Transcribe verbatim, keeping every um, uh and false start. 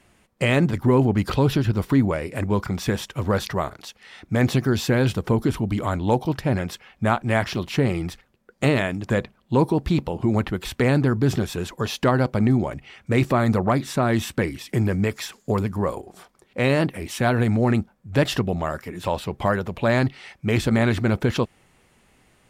And the Grove will be closer to the freeway and will consist of restaurants. Mensinger says the focus will be on local tenants, not national chains, and that local people who want to expand their businesses or start up a new one may find the right size space in the Mix or the Grove. And a Saturday morning vegetable market is also part of the plan. Mesa management official